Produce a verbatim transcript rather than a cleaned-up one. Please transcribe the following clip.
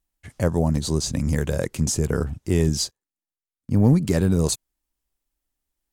everyone who's listening here to consider is, you know, when we get into those